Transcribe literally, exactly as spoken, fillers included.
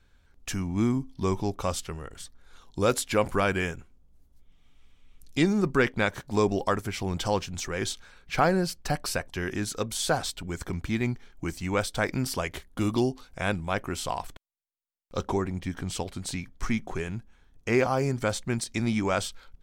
to woo local customers. Let's jump right in. In the breakneck global artificial intelligence race, China's tech sector is obsessed with competing with U S titans like Google and Microsoft. According to consultancy Preqin, A I investments in the U S